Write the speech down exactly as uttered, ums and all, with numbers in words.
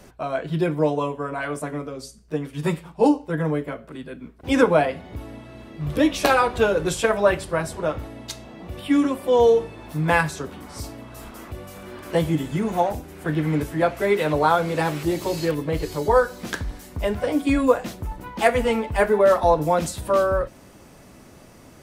Uh, he did roll over, and I was like one of those things where you think, oh, they're gonna wake up, but he didn't. Either way, big shout out to the Chevrolet Express. What a beautiful masterpiece. Thank you to U-Haul for giving me the free upgrade and allowing me to have a vehicle to be able to make it to work. And thank you, Everything Everywhere All at Once, for